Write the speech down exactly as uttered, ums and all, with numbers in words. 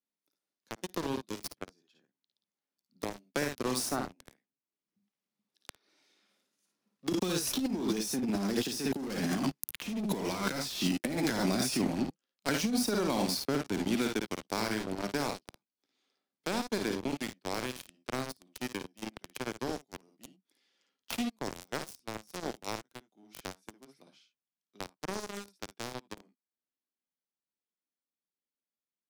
Capitolul doisprezece. Don Pedro Sangre. După schimbul de semnale ce se cuvenea, Cincolacas și Encarnațion ajunseră la un sfert de milă depărtare una de alta. Pe apele unduitoare și translucide dintre cele două corăbii, Cincolacas lansă o barcă cu șase vâslași. La proră stăteau domn